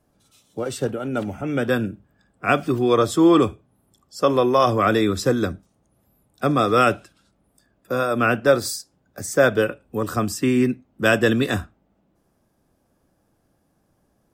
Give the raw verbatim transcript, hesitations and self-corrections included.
وأشهد أن محمدا عبده ورسوله صلى الله عليه وسلم. أما بعد، فمع الدرس السابع والخمسين بعد المئة.